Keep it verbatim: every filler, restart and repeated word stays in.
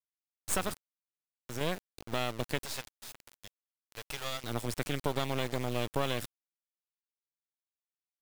סף אחד זה בקטע של כאילו אנחנו מסתכלים פה גם אולי גם על פה על